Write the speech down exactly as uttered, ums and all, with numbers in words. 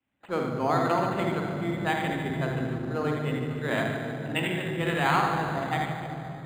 to absorb. It only takes a few seconds because it's really thin strip. And then you just get it out, and the hex